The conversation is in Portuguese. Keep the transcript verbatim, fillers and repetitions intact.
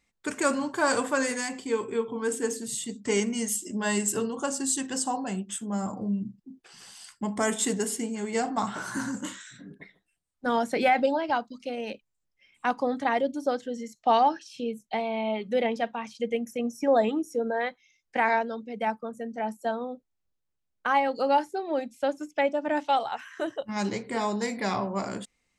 Porque eu nunca, eu falei, né, que eu, eu comecei a assistir tênis, mas eu nunca assisti pessoalmente uma, um- uma partida assim, eu ia amar. Nossa, e é bem legal, porque ao contrário dos outros esportes, é, durante a partida tem que ser em silêncio, né? Pra não perder a concentração. Ah, eu, eu gosto muito, sou suspeita pra falar. Ah, legal, legal.